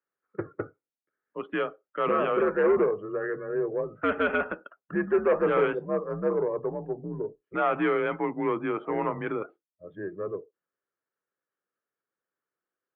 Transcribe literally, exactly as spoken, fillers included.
Hostia, claro, no, ya ves. trece euros, o sea que me da igual. Yo intento hacerlo en negro, a tomar por culo. Nada, tío, que den por culo, tío, son unas mierdas. Así, claro.